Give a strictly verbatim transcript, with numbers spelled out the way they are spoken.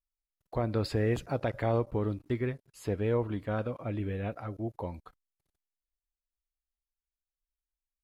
Cuando se es atacado por un tigre, se ve obligado a liberar a Wukong.